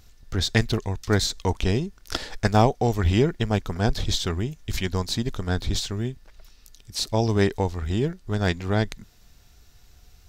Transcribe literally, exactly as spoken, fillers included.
press enter or press OK. And now over here in my command history, if you don't see the command history, it's all the way over here. When I drag